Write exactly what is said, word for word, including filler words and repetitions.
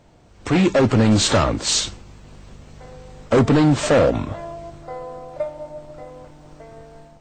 Pre-opening stance. Opening form.